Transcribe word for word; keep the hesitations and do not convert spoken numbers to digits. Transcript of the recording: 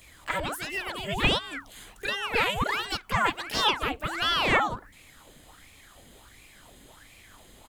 อ่านหนังสือที่มันได้หรือยังเรื่องใหญ่เรื่องเล็กกลายเป็นข่าวใหญ่ไปแล้ว